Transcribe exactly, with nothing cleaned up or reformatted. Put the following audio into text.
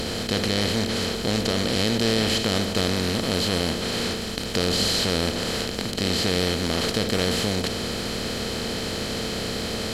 dergleichen. Und am Ende stand dann also, dass äh, diese Machtergreifung